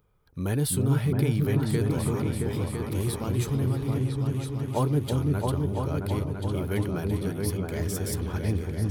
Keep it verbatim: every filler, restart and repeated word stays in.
میں نے سنا ہے کہ ایونٹ کے دوران بہت تیز بارش ہونے والی ہے اور میں جاننا چاہوں گا کہ ایونٹ مینیجر اسے کیسے سنبھالیں گے۔